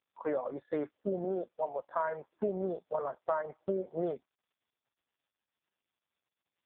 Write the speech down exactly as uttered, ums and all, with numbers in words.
clear. You say fumi one more time, fumi one last time, fumi.